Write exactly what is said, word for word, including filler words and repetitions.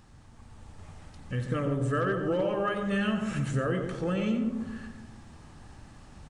And it's going to look very raw right now, very plain.